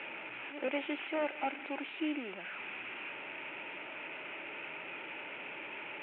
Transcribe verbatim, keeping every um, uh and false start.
режиссер Артур Хиллер.